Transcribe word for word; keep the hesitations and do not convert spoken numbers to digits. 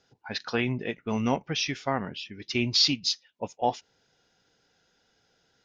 has claimed it will not pursue farmers who retain seeds of off-